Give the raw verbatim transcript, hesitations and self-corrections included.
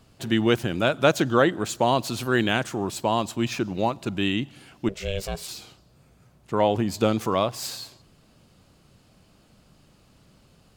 to be with him. That, that's a great response. It's a very natural response. We should want to be with Jesus for all he's done for us.